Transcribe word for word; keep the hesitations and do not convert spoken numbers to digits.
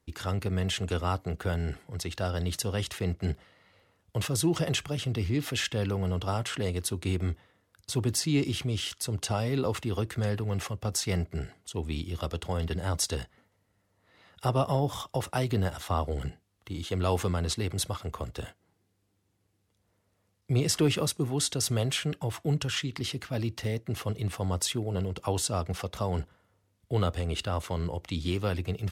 wie kranke Menschen geraten können und sich darin nicht zurechtfinden, und versuche entsprechende Hilfestellungen und Ratschläge zu geben, so beziehe ich mich zum Teil auf die Rückmeldungen von Patienten sowie ihrer betreuenden Ärzte, aber auch auf eigene Erfahrungen, die ich im Laufe meines Lebens machen konnte. Mir ist durchaus bewusst, dass Menschen auf unterschiedliche Qualitäten von Informationen und Aussagen vertrauen, unabhängig davon, ob die jeweiligen